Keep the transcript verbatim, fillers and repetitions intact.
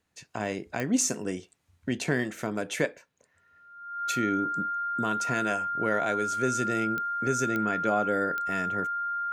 I, I recently returned from a trip to Montana where I was visiting visiting my daughter and her